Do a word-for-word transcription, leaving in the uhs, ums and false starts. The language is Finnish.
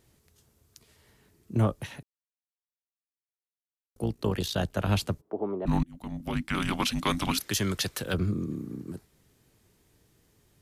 No, kulttuurissa, että rahasta puhuminen on hiukan vaikeaa ja varsin kantavat kysymykset.